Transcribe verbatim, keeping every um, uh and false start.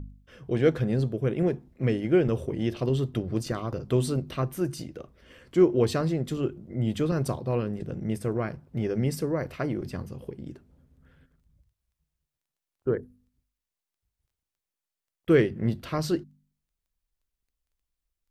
我觉得肯定是不会的，因为每一个人的回忆他都是独家的，都是他自己的。就我相信，就是你就算找到了你的 Mister Right，你的 Mister Right 他也有这样子的回忆的。对，对你他是